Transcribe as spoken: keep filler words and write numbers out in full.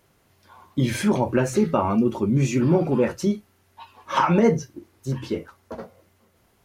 Il fut remplacé par un autre musulman converti, Ahmed, dit Pierre.